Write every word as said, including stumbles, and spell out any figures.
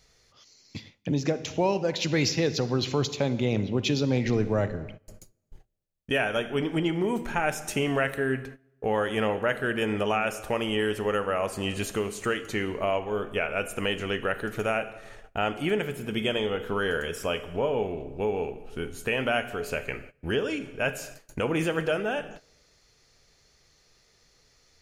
And he's got twelve extra base hits over his first ten games, which is a major league record. Yeah, like when when you move past team record or, you know, record in the last twenty years or whatever else, and you just go straight to, uh, we're yeah, that's the major league record for that. Um, even if it's at the beginning of a career, it's like, whoa, whoa, whoa, stand back for a second. Really? That's nobody's ever done that?